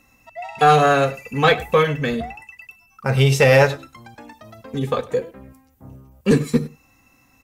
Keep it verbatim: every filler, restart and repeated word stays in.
Uh, Mike phoned me. And he said... You fucked it.